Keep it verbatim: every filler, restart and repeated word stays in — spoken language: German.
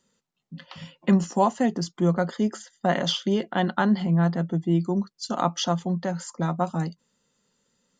Im Vorfeld des Bürgerkriegs war Eschwege ein Anhänger der Bewegung zur Abschaffung der Sklaverei.